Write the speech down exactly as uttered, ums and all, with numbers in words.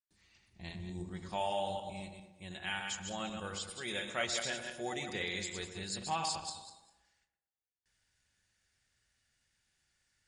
And you will recall in, in Acts one, verse three, that Christ spent forty days with his apostles.